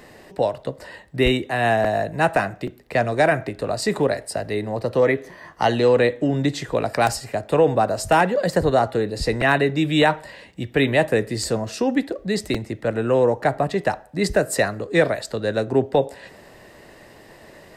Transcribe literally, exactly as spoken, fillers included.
supporto dei eh, natanti che hanno garantito la sicurezza dei nuotatori. Alle ore undici, con la classica tromba da stadio, è stato dato il segnale di via. I primi atleti si sono subito distinti per le loro capacità, distanziando il resto del gruppo.